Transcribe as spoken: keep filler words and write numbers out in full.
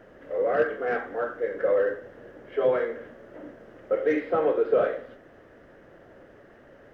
a large map marked in color showing at least some of the sites.